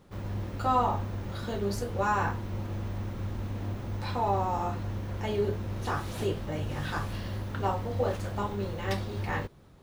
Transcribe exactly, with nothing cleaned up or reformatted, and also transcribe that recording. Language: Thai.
ก็เคยรู้สึกว่าพออายุสามสิบอะไรอย่างเงี้ยค่ะเราก็ควรจะต้องมีหน้าที่การ